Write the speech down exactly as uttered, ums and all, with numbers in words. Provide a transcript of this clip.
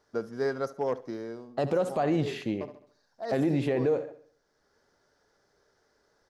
Da ti teletrasporti. Eh, però sparisci. Eh, e lui sì, dice... Poi... Dove...